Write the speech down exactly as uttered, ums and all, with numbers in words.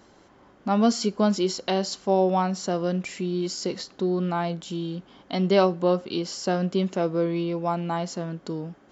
Number sequence IS S four one seven three six two nine G and Date of birth IS seventeen February one nine seven two